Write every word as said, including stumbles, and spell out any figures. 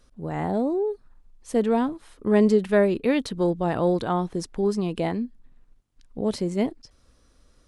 "Well?" said Ralph, rendered very irritable by old Arthur's pausing again. "What is it?"